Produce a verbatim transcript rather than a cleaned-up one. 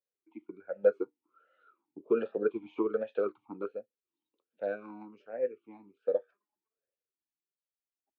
في الهندسة، وكل خبرتي في الشغل اللي أنا اشتغلته في هندسة. فمش عارف يعني الصراحة.